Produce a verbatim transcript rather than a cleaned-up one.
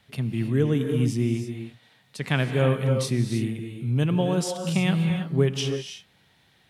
It can be really easy to kind of go into the minimalist camp, which